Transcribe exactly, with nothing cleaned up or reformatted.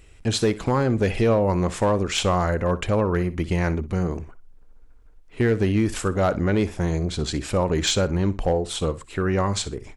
As they climbed the hill on the farther side, artillery began to boom. Here the youth forgot many things as he felt a sudden impulse of curiosity.